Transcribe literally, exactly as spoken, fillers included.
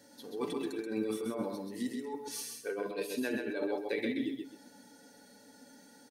son retour du côté de Ring of Honor dans une vidéo euh, lors de la finale de la World Tag League.